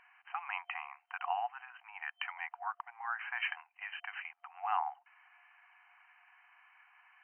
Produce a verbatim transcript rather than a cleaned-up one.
Some maintain that all that is needed to make workmen more efficient is to feed them well.